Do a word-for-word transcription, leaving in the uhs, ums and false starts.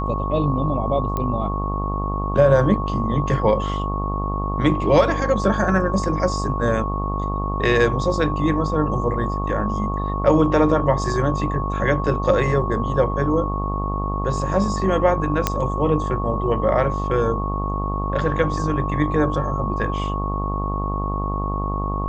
فتخيل ان هم مع بعض في فيلم واحد. لا لا، مكي مكي حوار. مكي ولا حاجة بصراحة. أنا من الناس اللي حاسس إن آه، مسلسل الكبير مثلا أوفر ريتد يعني. أول تلات أربع سيزونات فيه كانت حاجات تلقائية وجميلة وحلوة، بس حاسس فيما بعد الناس أفورت في الموضوع بقى، عارف. آه، آخر كام سيزون الكبير كده بصراحة ما حبيتهاش.